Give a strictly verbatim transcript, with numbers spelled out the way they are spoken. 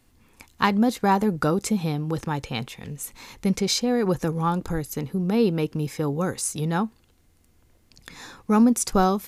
I'd much rather go to him with my tantrums than to share it with the wrong person who may make me feel worse, you know? Romans twelve,